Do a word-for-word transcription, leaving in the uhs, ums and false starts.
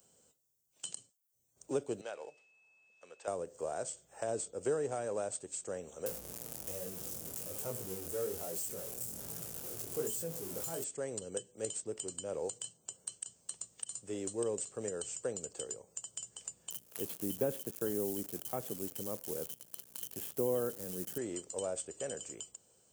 Liquid metal, a metallic glass, has a very high elastic strain limit and accompanying very high strength. To put it simply, the high strain limit makes liquid metal the world's premier spring material. It's the best material we could possibly come up with to store and retrieve elastic energy.